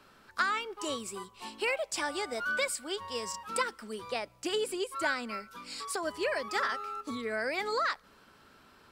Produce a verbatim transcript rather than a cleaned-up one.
I'm Daisy, here to tell you that this week is Duck Week at Daisy's Diner. So if you're a duck, you're in luck.